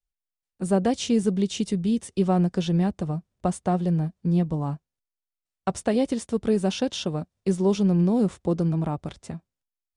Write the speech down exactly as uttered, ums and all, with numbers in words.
Задача изобличить убийц Ивана Кожемятова поставлена не была. Обстоятельства произошедшего изложены мною в поданном рапорте.